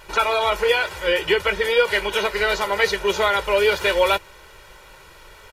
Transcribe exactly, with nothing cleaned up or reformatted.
Esa rueda más fría, eh, yo he percibido que muchos aficionados de San Mamés incluso han aplaudido este golazo.